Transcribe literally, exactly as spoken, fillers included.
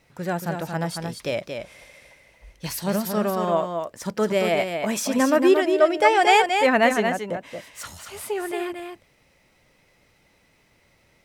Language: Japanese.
福沢さんと話していて、いやそろそろ外で美味しい生ビール飲みたいよねっていう話になって、そうですよね